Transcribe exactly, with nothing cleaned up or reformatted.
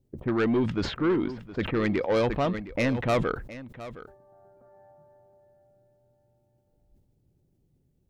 to remove the screws securing the oil pump and cover.